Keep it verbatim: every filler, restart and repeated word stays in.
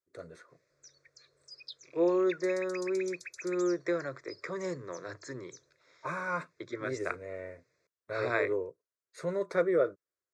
たんですか？ゴールデンウィークではなくて去年の夏にああ、行きまいいでした。すね。なるはい。ほど。その旅は